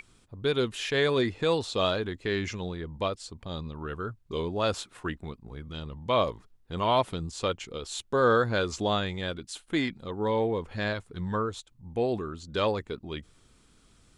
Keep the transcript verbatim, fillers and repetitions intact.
A bit of shaly hillside occasionally abuts upon the river, though less frequently than above, and often such a spur has lying at its feet a row of half-immersed boulders delicately